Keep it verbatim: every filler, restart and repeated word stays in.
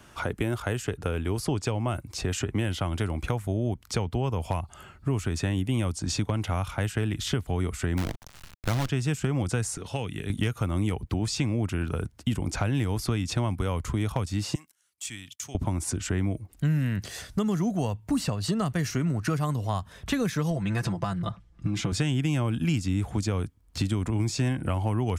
海边海水的流速较慢，且水面上这种漂浮物较多的话，入水前一定要仔细观察海水里是否有水母。然后这些水母在死后也也可能有毒性物质的一种残留，所以千万不要出于好奇心去触碰死水母。嗯，那么如果不小心呢被水母蛰伤的话，这个时候我们应该怎么办呢？嗯，首先一定要立即呼叫急救中心，然后如果